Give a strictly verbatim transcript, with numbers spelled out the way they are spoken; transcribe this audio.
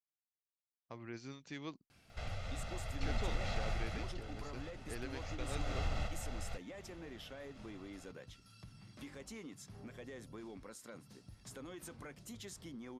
Abi Resident Evil kötü olmuş ya bir remake. Elemek istemez. И самостоятельно решает боевые задачи. Пехотинец, находясь в боевом пространстве, становится практически неубиваемым.